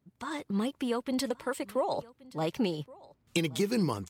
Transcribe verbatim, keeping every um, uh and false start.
but might be open to the perfect role, like me. In a given month,